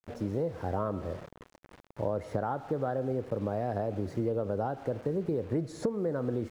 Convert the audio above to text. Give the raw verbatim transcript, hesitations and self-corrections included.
चीज़ें हराम हैं। और शराब के बारे में ये फरमाया है, दूसरी जगह वज़ाहत करते थे कि रिज्सुम मिन अमली